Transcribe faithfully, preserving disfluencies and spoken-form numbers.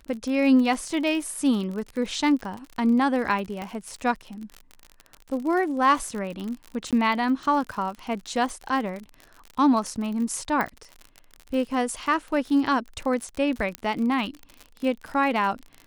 But during yesterday's scene with Grushenka, another idea had struck him. The word lacerating, which Madame Holikov had just uttered, almost made him start, because half waking up towards daybreak that night, he had cried out,